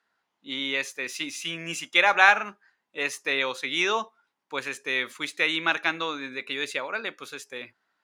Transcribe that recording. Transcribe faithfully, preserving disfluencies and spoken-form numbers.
Y este, sí, sin ni siquiera hablar este, o seguido, pues este, fuiste ahí marcando desde que yo decía, órale, pues este,